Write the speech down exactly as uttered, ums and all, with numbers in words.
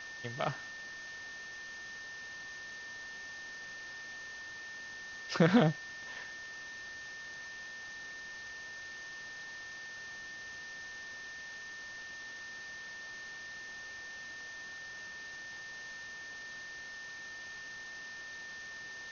明白。